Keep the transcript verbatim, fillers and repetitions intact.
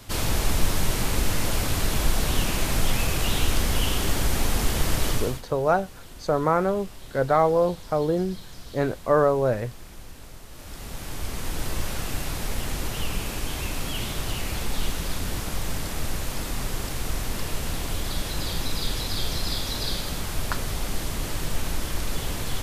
Tala, Sarmano, Gadalo, Halin, and Urale.